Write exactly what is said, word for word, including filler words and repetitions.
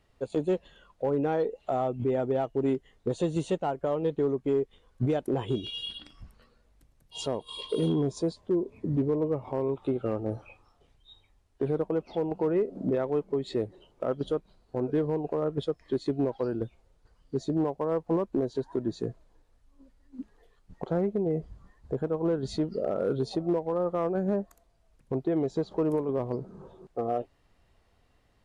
আছে যে কইনাই বেয়া বেয়া কৰি মেছেজ দিছে তাৰ কাৰণে তেওঁলোকে বিয়াত নাহিল চাওক এই মেছেজটো দিব লগা হল কি কাৰণে তেখেতসকলে ফোন কৰি বেয়াকৈ কৈছে তাৰপিছত ভণ্টিয়ে ফোন কৰাৰ পিছত ৰিচিভ নকৰিলে ৰিচিভ নকৰাৰ ফলত মেছেজটো দিছে কথা এইখিনি তেখেতসকলে ৰিচিভ ৰিচিভ নকৰাৰ কাৰণেহে ভণ্টিয়ে মেছেজ কৰিব লগা হল